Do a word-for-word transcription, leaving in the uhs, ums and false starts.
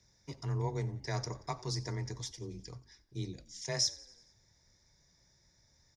Hanno luogo in un teatro appositamente costruito, il Thesp